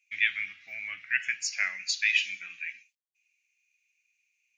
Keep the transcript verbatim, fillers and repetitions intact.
given the former Griffithstown station building.